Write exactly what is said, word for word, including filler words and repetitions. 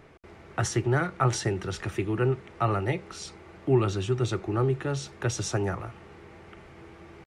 Assignar als centres que figuren a l'annex u les ajudes econòmiques que s'assenyalen.